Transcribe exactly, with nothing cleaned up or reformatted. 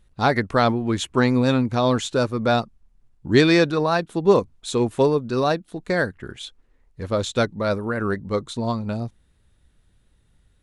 I could probably spring linen collar stuff about really a delightful book, so full of delightful characters, if I stuck by the rhetoric books long enough.